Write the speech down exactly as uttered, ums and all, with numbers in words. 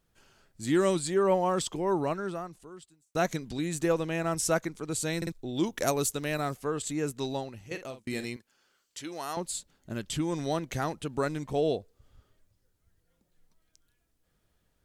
zero zero our score. Runners on first and second. Bleasdale the man on second for the Saints. Luke Ellis the man on first. He has the lone hit of the inning. Two outs and a two and one count to Brendan Cole.